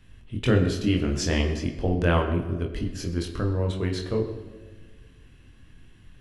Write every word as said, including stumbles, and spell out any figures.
He turned to Stephen, saying as he pulled down neatly the peaks of his primrose waistcoat,